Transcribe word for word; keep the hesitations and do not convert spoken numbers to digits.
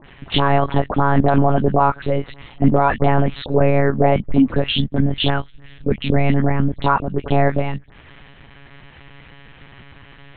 The child had climbed on one of the boxes and brought down a square red pincushion from the shelf, which ran around the top of the caravan.